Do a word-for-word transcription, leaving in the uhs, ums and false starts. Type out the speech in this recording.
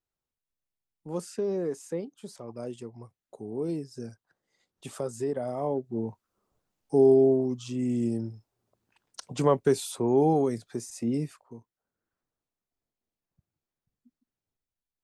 Você sente saudade de alguma coisa, de fazer algo, ou de, de uma pessoa em específico?